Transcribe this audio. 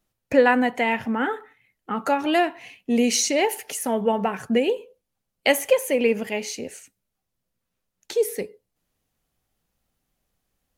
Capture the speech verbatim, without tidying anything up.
planétairement, encore là, les chiffres qui sont bombardés, est-ce que c'est les vrais chiffres? Qui sait?